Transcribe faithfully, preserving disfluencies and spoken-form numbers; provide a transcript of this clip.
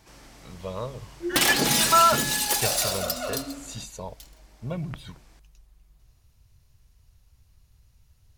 vingt, quatre-vingt-dix-sept, six cents, Mamoudzou.